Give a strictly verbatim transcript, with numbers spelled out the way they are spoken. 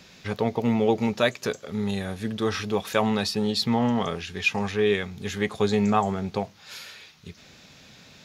J'attends encore qu'on me recontacte, mais euh, vu que dois, je dois refaire mon assainissement, euh, je vais changer, je vais creuser une mare en même temps.